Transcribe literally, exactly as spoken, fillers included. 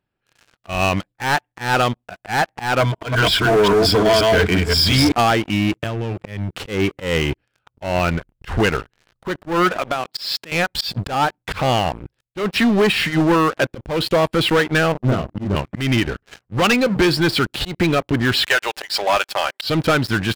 Um, at Adam, at Adam underscore Zielonka. It's Z I E L O N K A on Twitter. Quick word about stamps dot com. Don't you wish you were at the post office right now? No, you don't. Me neither. Running a business or keeping up with your schedule takes a lot of time. Sometimes there just